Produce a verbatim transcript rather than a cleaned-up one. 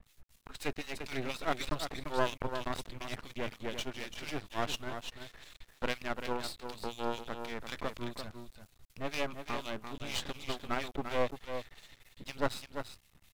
chcete niektorých vás agnostikovať, vás tým nechodia ľudia, čo je zvláštne. Pre mňa dosť bolo také prekvapujúce. Neviem, ale budíš to mnou na YouTube, idem zase